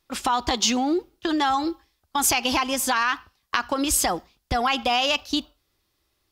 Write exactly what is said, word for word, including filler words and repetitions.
por falta de um, tu não consegue realizar a comissão. Então, a ideia é que